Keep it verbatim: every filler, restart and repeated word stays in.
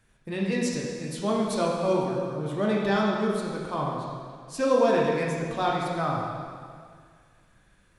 In an instant it swung itself over and was running down the roofs of the cars, silhouetted against the cloudy sky.